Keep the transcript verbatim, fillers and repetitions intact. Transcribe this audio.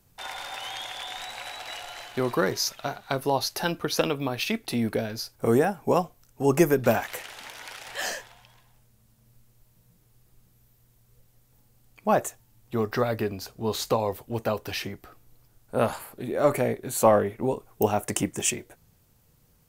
Your Grace, I I've lost ten percent of my sheep to you guys. Oh yeah? Well, we'll give it back. What? Your dragons will starve without the sheep. Ugh, okay, sorry. We'll, we'll have to keep the sheep.